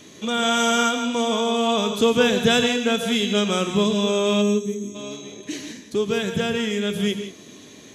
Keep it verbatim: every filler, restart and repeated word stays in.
اما تو بهترین رفیق مربابی، تو بهترین رفیق